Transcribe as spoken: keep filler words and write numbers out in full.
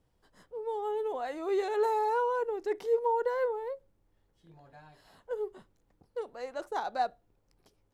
หมอหนูอายุเยอะแล้วหนูจะคีโมได้ไหมคีโมได้หนูไปรักษาแบบ